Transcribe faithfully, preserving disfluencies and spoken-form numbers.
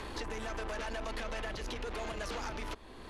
They love it, but I never covered. I just keep it going. That's why I be